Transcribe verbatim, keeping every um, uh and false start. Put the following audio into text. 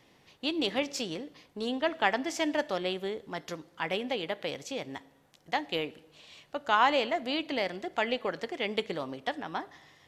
இந்நிகழ்ச்சியில் நீங்கள் கடந்து சென்ற தொலைவு மற்றும் அடைந்த இடப்பெயர்ச்சி என்ன? இதான் கேள்வி. இப்போ காலையில் வீட்டில் இருந்து பள்ளிக்கூடத்துக்கு ரெண்டு கிலோமீட்டர் நம்ம